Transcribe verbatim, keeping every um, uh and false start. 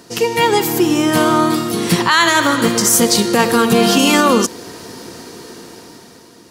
You can really feel I never meant to set you back on your heels.